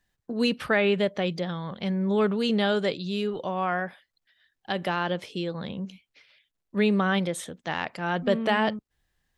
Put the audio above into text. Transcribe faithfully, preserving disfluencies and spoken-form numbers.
we pray that they don't. And Lord, we know that you are a God of healing. Remind us of that, God. But mm. that